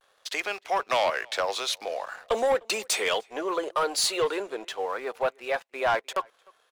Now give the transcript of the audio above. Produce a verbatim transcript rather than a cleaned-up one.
Stephen Portnoy tells us more. A more detailed, newly unsealed inventory of what the F B I took